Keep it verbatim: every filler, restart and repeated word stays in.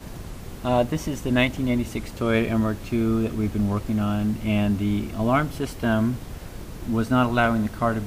Uh, this is the nineteen eighty-six Toyota M R two that we've been working on, and the alarm system was not allowing the car to